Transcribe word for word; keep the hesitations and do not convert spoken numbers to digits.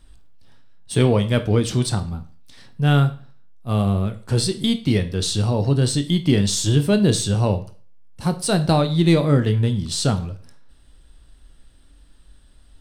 所以我应该不会出场嘛。那呃，可是一点的时候，或者是一点十分的时候，它站到一六二零零以上了。